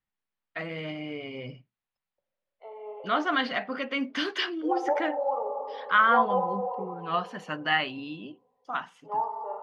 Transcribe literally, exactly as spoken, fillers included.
É... Nossa, mas é porque tem tanta O amor música. puro. O Ah, o amor amor puro. Nossa, essa daí, clássica. Nossa.